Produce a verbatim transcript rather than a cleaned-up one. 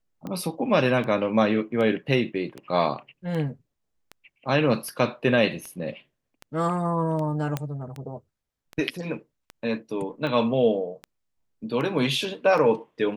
まあ、そこまでなんかあの、まあ、いわいわゆるペイペイとか、うん。ああいうのは使ってないですね。ああ、なるほど、なるほど。で、そういうの、えっと、なんかもう、どれも一緒だろうって思